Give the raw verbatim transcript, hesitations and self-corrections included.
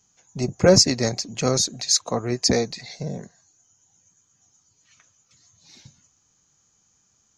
The president just decorated him.